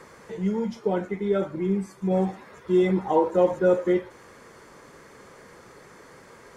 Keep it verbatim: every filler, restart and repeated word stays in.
A huge quantity of green smoke came out of the pit.